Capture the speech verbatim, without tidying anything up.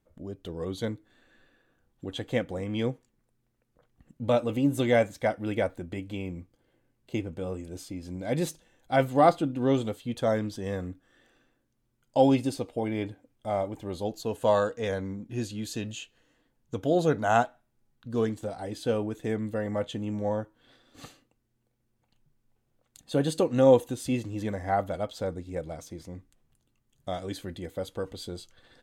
with DeRozan, which I can't blame you. But LaVine's the guy that's got really got the big game capability this season. I just I've rostered DeRozan a few times and always disappointed uh, with the results so far and his usage. The Bulls are not going to the I S O with him very much anymore. So I just don't know if this season he's going to have that upside like he had last season, uh, at least for D F S purposes.